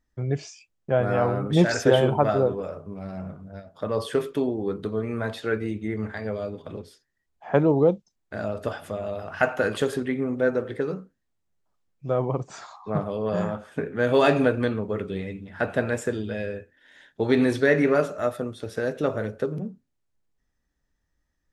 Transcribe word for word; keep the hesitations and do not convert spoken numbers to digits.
نفسي يعني، او ما مش عارف نفسي يعني اشوف لحد بعده دلوقتي. بقى، ما ما- خلاص شفته والدوبامين ماتش راضي يجي من حاجة بعده خلاص. حلو بجد. آه، تحفة. حتى انت شفت بريكنج باد قبل كده؟ لا برضه. ما هو ما هو أجمد منه برضه يعني. حتى الناس اللي، وبالنسبة لي بس في المسلسلات لو هرتبهم،